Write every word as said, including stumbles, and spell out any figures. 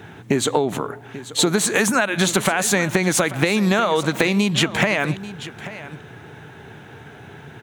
is over. So this isn't that just a fascinating thing? It's like they know that they need Japan